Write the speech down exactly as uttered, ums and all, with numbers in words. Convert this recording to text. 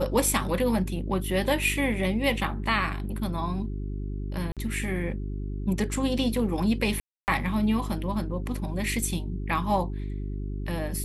我想过这个问题，我觉得是人越长大，你可能呃就是你的注意力就容易被分散，然后你有很多很多不同的事情，然后呃